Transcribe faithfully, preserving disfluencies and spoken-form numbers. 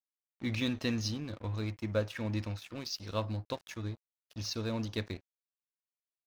Nguyễn Tenzin aurait été battu en détention et si gravement torturé qu'il serait handicapé.